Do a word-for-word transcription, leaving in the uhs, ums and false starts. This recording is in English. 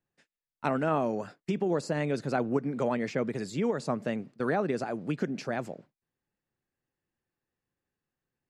I don't know. People were saying it was because I wouldn't go on your show because it's you or something. The reality is I, we couldn't travel.